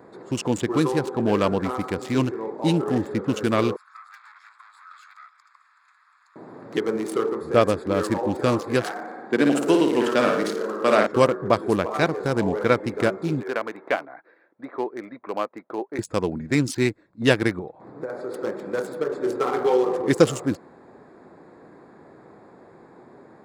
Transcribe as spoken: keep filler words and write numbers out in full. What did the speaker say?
Sus consecuencias, como la modificación inconstitucional, dadas las circunstancias, tenemos todos los canales para actuar bajo la Carta Democrática Interamericana, dijo el diplomático estadounidense y agregó: Esta suspensión